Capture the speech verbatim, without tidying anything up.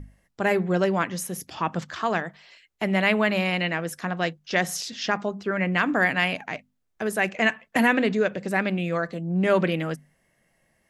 but I really want just this pop of color. And then I went in and I was kind of like just shuffled through in a number. And I, I, I was like, and, and I'm going to do it because I'm in New York and nobody knows